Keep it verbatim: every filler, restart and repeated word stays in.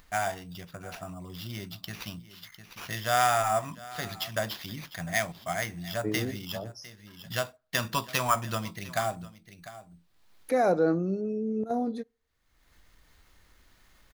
de fazer essa analogia de que assim, você já fez atividade física, né? Ou faz, já Sim, teve, já teve, já tentou ter um abdômen trincado? Cara, não de